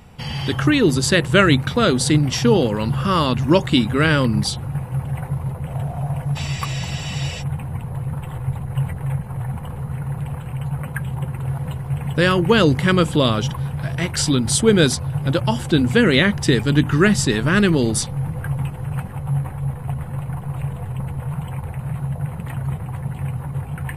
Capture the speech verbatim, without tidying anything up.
The creels are set very close inshore on hard, rocky grounds. They are well camouflaged, are excellent swimmers, and are often very active and aggressive animals.